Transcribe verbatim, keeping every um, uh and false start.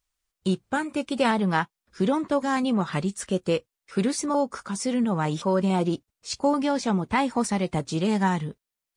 一般的であるが、フロント側にも貼り付けて、フルスモーク化するのは違法であり、施工業者も逮捕された事例がある。